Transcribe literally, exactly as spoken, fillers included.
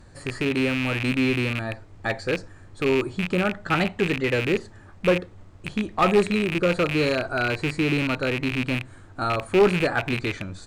S C D M or D D A D M access, so he cannot connect to the database, but he obviously, because of the uh, C C A D M authority, he can uh, force the applications.